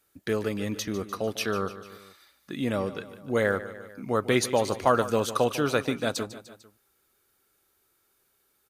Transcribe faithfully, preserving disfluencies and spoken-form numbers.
building into a culture, you know, where where baseball is a part of those cultures. I think that's a